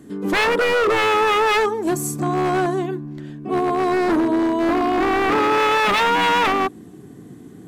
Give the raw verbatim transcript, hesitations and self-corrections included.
for the longest time. Oh.